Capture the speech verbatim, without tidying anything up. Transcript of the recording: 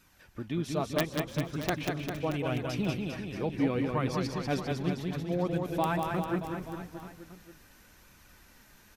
Produced on Bankruptcy Protection in twenty nineteen, the opioid crisis has been linked to more than five hundred